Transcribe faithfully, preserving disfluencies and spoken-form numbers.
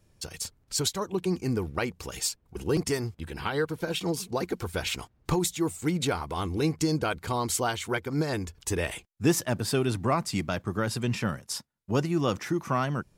sites. So start looking in the right place. With LinkedIn, you can hire professionals like a professional. Post your free job on linkedin dot com slash recommend today. This episode is brought to you by Progressive Insurance. Whether you love true crime or...